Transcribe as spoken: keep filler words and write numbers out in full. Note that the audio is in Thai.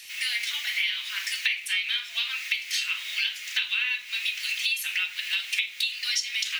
เดินเข้าไปแล้วค่ะคือแปลกใจมากเพราะว่ามันเป็นเขาแล้วแต่ว่ามันมีพื้นที่สำหรับเหมือนเราแทร็กกิ้งด้วยใช่ไหมคะ